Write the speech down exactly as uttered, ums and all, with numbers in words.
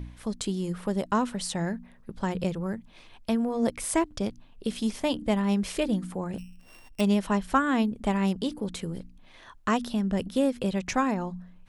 grateful to you for the offer, sir, replied Edward, and will accept it if you think that I am fitting for it, and if I find that I am equal to it. I can but give it a trial,